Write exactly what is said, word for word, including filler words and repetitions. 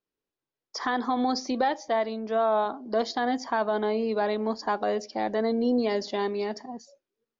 تنها مصیبت در اینجا داشتن توانایی برای متقاعد کردن نیمی از جمعیت است.